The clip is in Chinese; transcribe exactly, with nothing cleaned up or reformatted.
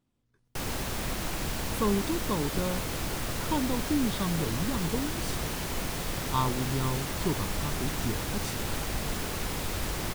走着走着，看到地上有一样东西，阿乌喵就把它给捡了起来。